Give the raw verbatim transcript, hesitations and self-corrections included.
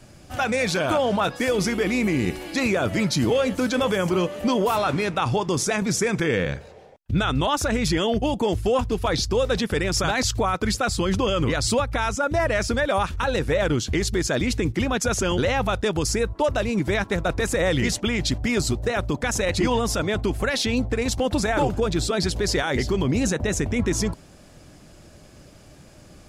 Sertaneja com Matheus e Bellini, dia vinte e oito de novembro, no Alameda Rodoservice Center. Na nossa região, o conforto faz toda a diferença nas quatro estações do ano. E a sua casa merece o melhor. A Leveros, especialista em climatização, leva até você toda a linha inverter da T C L. Split, piso, teto, cassete e o lançamento Fresh-In três ponto zero. Com condições especiais. Economize até setenta e cinco por cento.